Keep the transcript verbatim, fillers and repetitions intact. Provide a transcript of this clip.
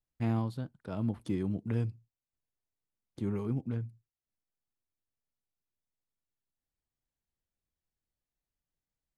House á, cỡ một triệu một đêm, triệu rưỡi một đêm.